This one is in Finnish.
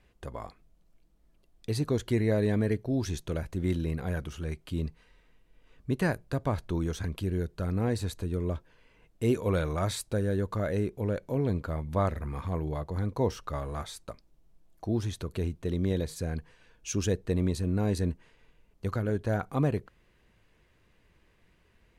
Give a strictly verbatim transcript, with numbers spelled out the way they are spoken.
naurettavaa. Esikoiskirjailija Meri Kuusisto lähti villiin ajatusleikkiin. Mitä tapahtuu, jos hän kirjoittaa naisesta, jolla ei ole lasta ja joka ei ole ollenkaan varma, haluaako hän koskaan lasta? Kuusisto kehitteli mielessään Susette-nimisen naisen, joka löytää Amerikkaan